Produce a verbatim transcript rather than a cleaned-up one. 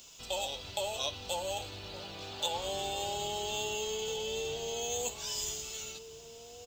Oh, oh, oh, oh.